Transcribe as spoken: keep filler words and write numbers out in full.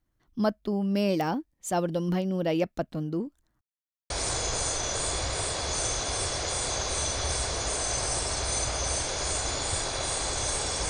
ಮತ್ತು ಮೇಳ ಸಾವಿರದ ಒಂಬೈನೂರ ಎಪ್ಪತ್ತೊಂದು